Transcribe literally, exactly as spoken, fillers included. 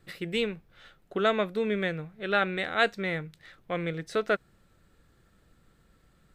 יחידים, כולם עבדו ממנו, אלא מעט מהם, או המליצות